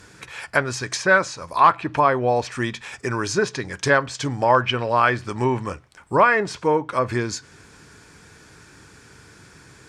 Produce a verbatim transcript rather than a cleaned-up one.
and the success of Occupy Wall Street in resisting attempts to marginalize the movement. Ryan spoke of his